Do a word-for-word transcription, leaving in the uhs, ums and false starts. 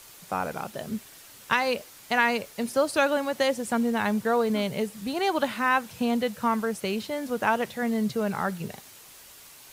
thought about them. I and I am still struggling with this. It's something that I'm growing in, is being able to have candid conversations without it turning into an argument.